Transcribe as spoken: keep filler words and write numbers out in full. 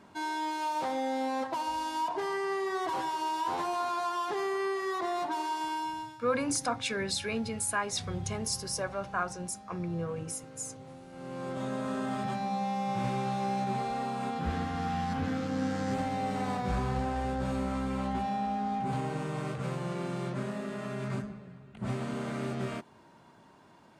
Protein structures range in size from tens to several thousands amino acids.